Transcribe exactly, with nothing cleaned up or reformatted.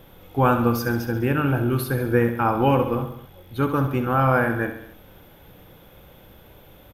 Cuando se encendieron las luces de a bordo, yo continuaba en el